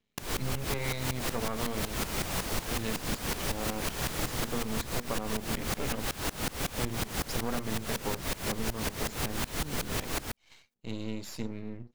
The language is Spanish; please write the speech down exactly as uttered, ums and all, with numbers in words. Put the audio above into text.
Nunca he probado el, el escuchar este tipo de música para dormir, pero el, seguramente por lo mismo que está aquí y sin